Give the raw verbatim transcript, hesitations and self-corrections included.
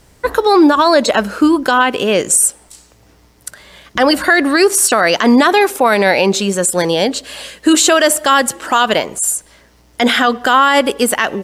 remarkable knowledge of who God is. And we've heard Ruth's story, another foreigner in Jesus' lineage, who showed us God's providence and how God is at